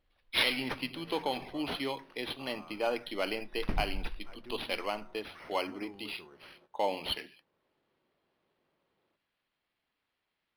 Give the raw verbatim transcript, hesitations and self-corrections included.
El Instituto Confucio es una entidad equivalente al Instituto Cervantes o al British Council.